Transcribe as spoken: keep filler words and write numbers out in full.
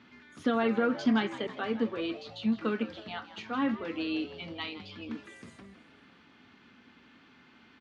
So I wrote him, I said, by the way, did you go to Camp Tri-Woody in nineteen